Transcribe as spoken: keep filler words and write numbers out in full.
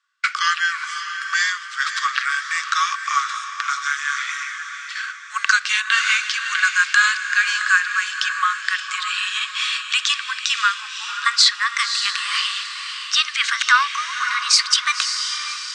सरकारी रूम में विफल रहने का आरोप लगाया है। उनका कहना है कि वो लगातार कड़ी कार्रवाई की मांग करते रहे हैं, लेकिन उनकी मांगों को अनसुना कर दिया गया है। जिन विफलताओं को उन्होंने सूचीबद्ध